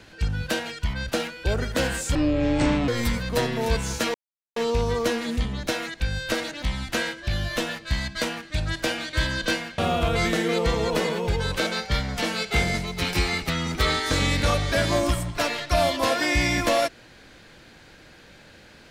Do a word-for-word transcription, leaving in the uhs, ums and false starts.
Porque soy como soy. Adiós. Si no te gusta como vivo.